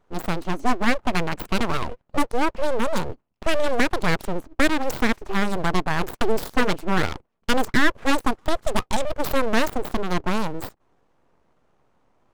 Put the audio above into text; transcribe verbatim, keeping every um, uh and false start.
Message has your work for the next getaway. Make your cream minion. Premium luggage options, buttery soft Italian bubble bugs, and so much more. And is all priced at fifty to eighty percent less than similar brands.